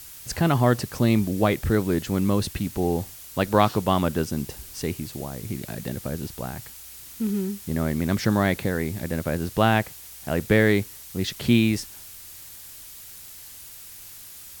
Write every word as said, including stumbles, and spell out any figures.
it's kind of hard to claim white privilege when most people, like Barack Obama doesn't say he's white. He identifies as black. Mm-hmm. You know what I mean? I'm sure Mariah Carey identifies as black. Halle Berry, Alicia Keys.